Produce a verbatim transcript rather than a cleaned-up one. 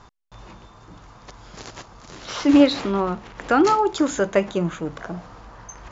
смешно кто научился таким шуткам